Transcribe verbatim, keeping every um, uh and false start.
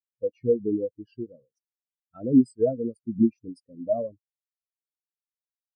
почем бы не афишировать. Она не связана с публичным скандалом.